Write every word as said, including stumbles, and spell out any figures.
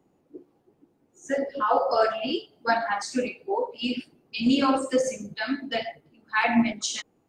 Sir, how early one has to report if any of the symptoms that you had mentioned